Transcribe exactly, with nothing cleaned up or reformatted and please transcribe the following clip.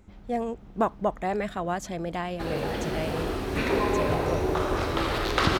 ยังบอกบอกได้ไหมคะว่าใช้ไม่ได้ยังไงจะได้จะได้